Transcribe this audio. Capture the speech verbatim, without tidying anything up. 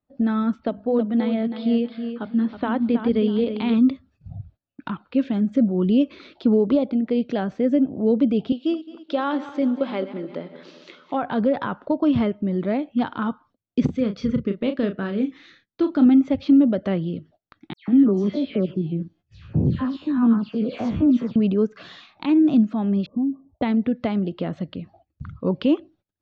अपना सपोर्ट बनाए रखिए, अपना साथ देते रहिए एंड आपके फ्रेंड्स से बोलिए कि वो भी अटेंड करिए क्लासेस एंड वो भी देखिए कि क्या इससे इनको हेल्प मिलता है। और अगर आपको कोई हेल्प मिल रहा है या आप इससे अच्छे से प्रिपेयर कर पा रहे हैं तो कमेंट सेक्शन में बताइए एंड लोगों से शेयर कीजिए ताकि हम आपके लिए ऐसे interesting videos and information time to time लेके आ सके। ओके।